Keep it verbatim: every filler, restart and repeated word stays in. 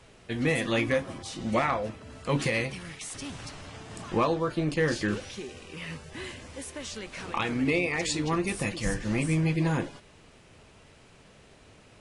admit, like that. Wow. Okay. They were extinct. Well-working character. Especially coming I may actually want to get that character. Maybe, maybe not.